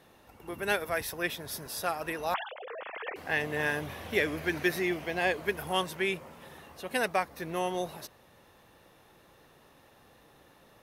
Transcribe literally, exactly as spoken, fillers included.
We've been out of isolation since Saturday last, and um, yeah, we've been busy, we've been out, we've been to Hornsby, so we're kind of back to normal.